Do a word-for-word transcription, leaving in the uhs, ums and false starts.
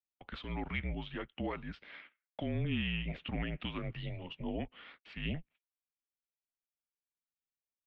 que son los ritmos ya actuales, con eh, instrumentos andinos, ¿no? ¿Sí?